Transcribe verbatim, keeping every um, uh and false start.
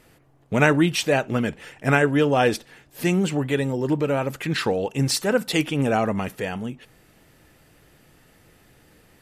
When I reached that limit and I realized things were getting a little bit out of control, instead of taking it out on my family,